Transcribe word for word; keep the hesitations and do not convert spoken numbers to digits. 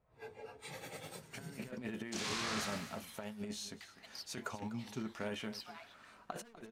Trying to get me to do videos and I finally suc succumbed to the pressure. I think